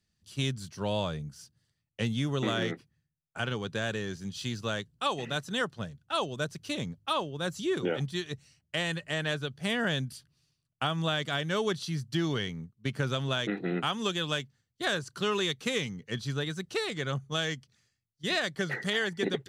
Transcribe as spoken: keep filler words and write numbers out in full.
kids' drawings, and you were like, mm-hmm. I don't know what that is, and she's like, oh, well, that's an airplane. Oh, well, that's a king. Oh, well, that's you. Yeah. And, and and as a parent, I'm like, I know what she's doing, because I'm like, mm-hmm. I'm looking like, yeah, it's clearly a king. And she's like, it's a king. And I'm like, yeah, because parents get to